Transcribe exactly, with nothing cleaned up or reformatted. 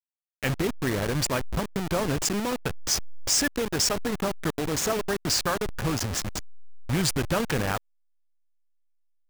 and bakery items like pumpkin donuts and muffins. Sip into something comfortable to celebrate the start of cozy season. Use the Dunkin' app